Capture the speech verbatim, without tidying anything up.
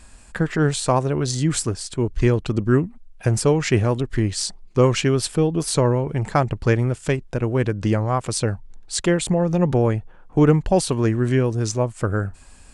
Kircher saw that it was useless to appeal to the brute, and so she held her peace, though she was filled with sorrow in contemplating the fate that awaited the young officer, scarce more than a boy, who had impulsively revealed his love for her.